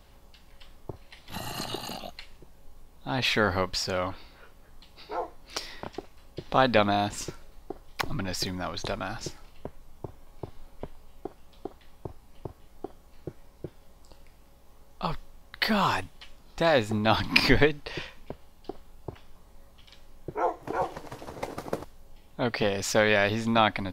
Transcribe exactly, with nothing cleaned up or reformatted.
I sure hope so. Bye, dumbass. I'm gonna assume that was dumbass. Oh, God. That is not good. Okay, so yeah, he's not gonna